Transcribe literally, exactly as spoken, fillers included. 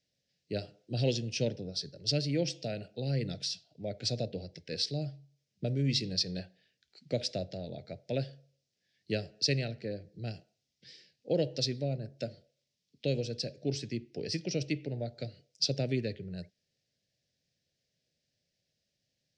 Ja mä halusin nyt shortata sitä. Mä saisin jostain lainaksi vaikka sata tuhatta Teslaa. Mä myisin ne sinne kaksisataa taalaa kappale. Ja sen jälkeen mä odottaisin vaan, että toivoisin, että se kurssi tippuu. Ja sitten kun se olisi tippunut vaikka sata viisikymmentä